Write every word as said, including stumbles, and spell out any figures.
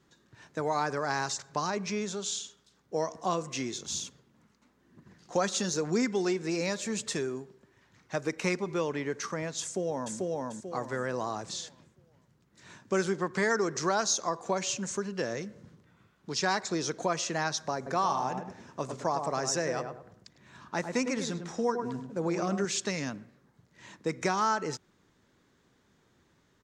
that were either asked by Jesus or of Jesus. Questions that we believe the answers to have the capability to transform, transform our very lives. But as we prepare to address our question for today, which actually is a question asked by God of the prophet Isaiah, I think it is important that we understand that God is